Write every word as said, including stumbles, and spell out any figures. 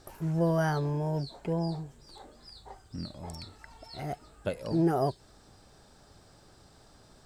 Buamod to. Noong. Eh, nook.